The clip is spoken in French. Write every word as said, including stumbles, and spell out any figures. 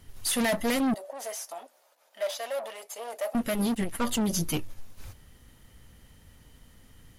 Sur la plaine de Khouzestan, la chaleur de l'été est accompagnée d'une forte humidité.